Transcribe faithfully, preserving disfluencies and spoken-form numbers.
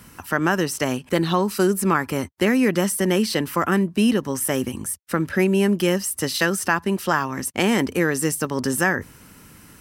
For Mother's Day, then Whole Foods Market. They're your destination for unbeatable savings, from premium gifts to show-stopping flowers and irresistible dessert.